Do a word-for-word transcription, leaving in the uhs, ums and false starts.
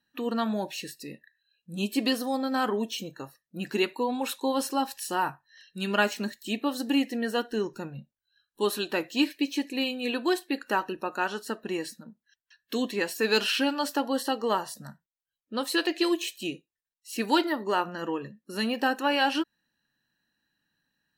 культурном обществе. Ни тебе звона наручников, ни крепкого мужского словца, ни мрачных типов с бритыми затылками. После таких впечатлений любой спектакль покажется пресным. Тут я совершенно с тобой согласна. Но все-таки учти, сегодня в главной роли занята твоя жена.